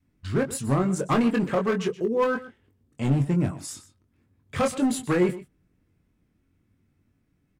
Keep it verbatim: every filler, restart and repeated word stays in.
drips, runs, uneven coverage, or anything else. Custom Spray